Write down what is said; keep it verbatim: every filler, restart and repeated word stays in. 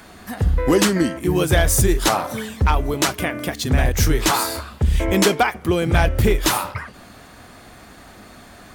Where you mean? It was at sit, out with my camp catching mad trips, in the back blowing mad pips.